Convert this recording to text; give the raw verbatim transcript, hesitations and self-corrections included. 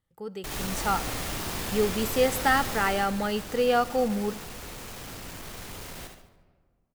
को देखिन्छ। यो विशेषता प्राय मैत्रेयको मूर्ति